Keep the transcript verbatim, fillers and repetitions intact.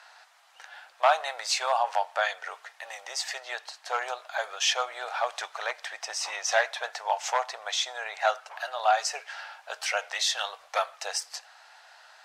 My name is Johan van Puijnbroek, and in this video tutorial I will show you how to collect with the C S I twenty-one forty Machinery Health Analyzer a traditional bump test.